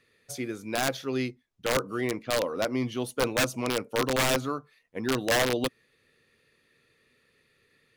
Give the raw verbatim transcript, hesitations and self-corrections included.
seed is naturally dark green in color. That means you'll spend less money on fertilizer, and your lawn will look